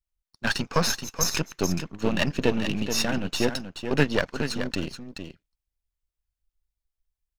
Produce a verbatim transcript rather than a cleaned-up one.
Nach dem Postskriptum wurden entweder nur die Initialen notiert oder die Abkürzung D.